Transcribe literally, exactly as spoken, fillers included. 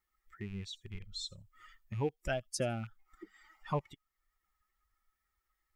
previous videos. So I hope that uh, helped you.